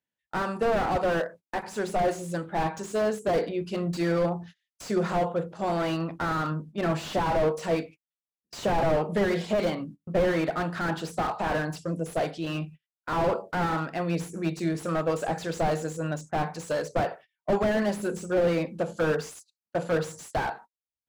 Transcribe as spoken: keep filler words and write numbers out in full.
Um, there are other exercises and practices that you can do to help with pulling, um, you know, shadow type, shadow, very hidden, buried, unconscious thought patterns from the psyche out. Um, and we, we do some of those exercises in this practices, but awareness is really the first, the first step.